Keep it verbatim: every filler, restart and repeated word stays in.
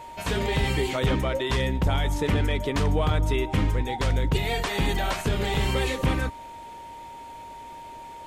To me, because your body enticing and making me want it. When they gonna give it up to me? Ready for the